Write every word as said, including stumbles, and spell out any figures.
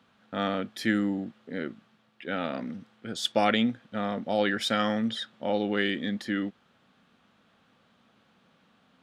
uh, to uh, um, spotting um, all your sounds all the way into